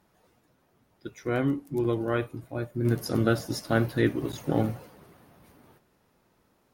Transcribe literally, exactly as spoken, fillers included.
The tram will arrive in five minutes unless this timetable is wrong.